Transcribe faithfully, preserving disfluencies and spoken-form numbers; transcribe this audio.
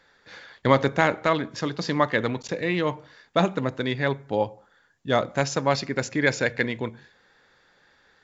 Ja mä ajattelin, että tää, oli, se oli tosi makeata, mutta se ei ole välttämättä niin helppoa. Ja tässä varsinkin tässä kirjassa ehkä niin kuin